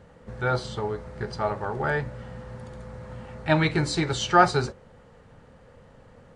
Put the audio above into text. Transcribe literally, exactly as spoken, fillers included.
this so it gets out of our way. And we can see the stresses